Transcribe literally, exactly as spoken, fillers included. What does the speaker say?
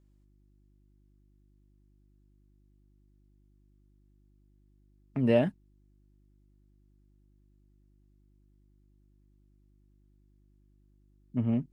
¿Ya? Ujú.